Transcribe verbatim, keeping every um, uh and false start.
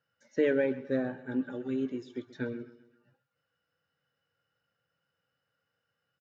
Stay right there and await his return.